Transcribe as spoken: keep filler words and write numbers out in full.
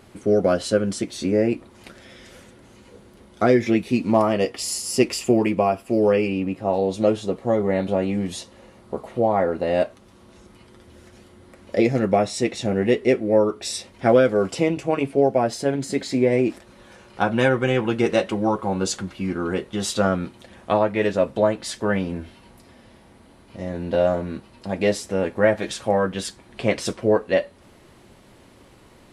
four by seven sixty-eight. I usually keep mine at six forty by four eighty because most of the programs I use require that. eight hundred by six hundred, it, it works. However, ten twenty-four by seven sixty-eight, I've never been able to get that to work on this computer. It just, um, all I get is a blank screen. And, um, I guess the graphics card just can't support that